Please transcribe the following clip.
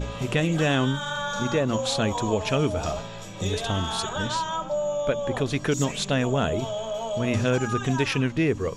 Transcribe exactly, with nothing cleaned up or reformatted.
He came down, we dare not say to watch over her in this time of sickness, but because he could not stay away when he heard of the condition of Deerbrook.